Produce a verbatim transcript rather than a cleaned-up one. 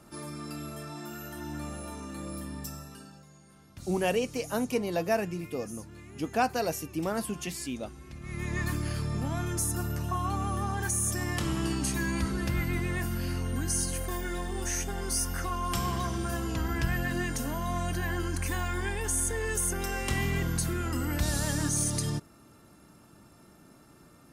Una rete anche nella gara di ritorno, giocata la settimana successiva.